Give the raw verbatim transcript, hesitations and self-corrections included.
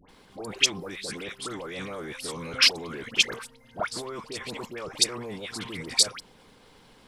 Бункер будет поддержкой военно-авиационных полувертиков. Освоил технику пилотирования нескольких десятков